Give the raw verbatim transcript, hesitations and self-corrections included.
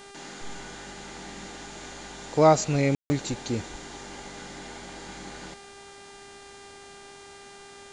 классные мультики